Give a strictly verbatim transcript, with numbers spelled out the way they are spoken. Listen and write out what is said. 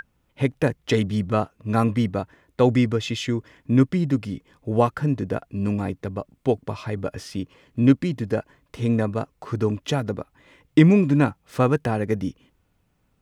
ꯍꯦꯛꯇ ꯆꯩꯕꯤꯕ ꯉꯥꯡꯕꯤꯕ ꯇꯧꯕꯤꯕꯁꯤꯁꯨ ꯅꯨꯄꯤꯗꯨꯒꯤ ꯋꯥꯈꯟꯗꯨꯗ ꯅꯨꯡꯉꯥꯏꯇꯕ ꯄꯣꯛꯄ ꯍꯥꯏꯕ ꯑꯁꯤ ꯅꯨꯄꯤꯗꯨꯗ ꯊꯦꯡꯅꯕ ꯈꯨꯗꯣꯡꯆꯥꯗꯕ ꯏꯃꯨꯡꯗꯨꯅ ꯐꯕ ꯇꯥꯔꯒꯗꯤ